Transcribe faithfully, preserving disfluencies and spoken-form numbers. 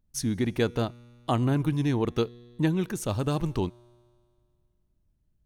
സ്വീകരിക്കാത്ത അണ്ണാൻകുഞ്ഞിനെ ഓർത്ത് ഞങ്ങൾക്ക് സഹതാപം തോന്നി.